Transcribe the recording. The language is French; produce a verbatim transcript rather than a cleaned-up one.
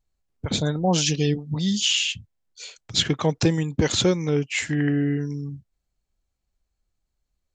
Personnellement, je dirais oui, parce que quand t'aimes une personne, tu,